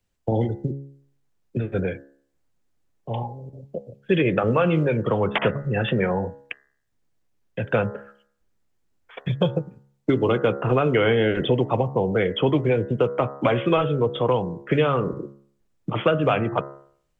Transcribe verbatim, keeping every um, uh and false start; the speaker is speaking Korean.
어, 근데 그- 네네. 어, 확실히 낭만 있는 그런 걸 진짜 많이 하시네요. 약간, 그 뭐랄까, 다낭 여행을 저도 가봤었는데, 저도 그냥 진짜 딱 말씀하신 것처럼, 그냥 마사지 많이 받,